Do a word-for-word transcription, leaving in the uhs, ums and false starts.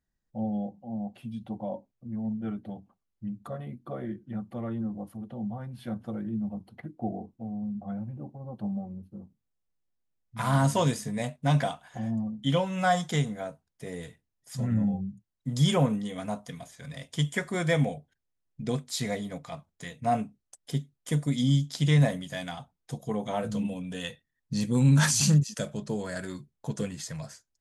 おお記事とか読んでると、みっかにいっかいやったらいいのか、それとも毎日やったらいいのかって結構、うん、悩みどころだと思うんですよ。うああ、そうん、ですね。なんか、うん、いろんな意見があって、うその、ん、議論にはなってますよね。結局でも、どっちがいいのかって、なん、結局言い切れないみたいなところがあると思うんで、自分がうん、信じたことをやることにしてます。